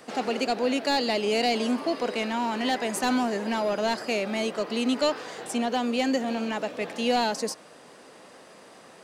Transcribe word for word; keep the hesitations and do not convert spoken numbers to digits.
Esta política pública la lidera el INJU porque no, no la pensamos desde un abordaje médico-clínico, sino también desde una perspectiva socioeconómica.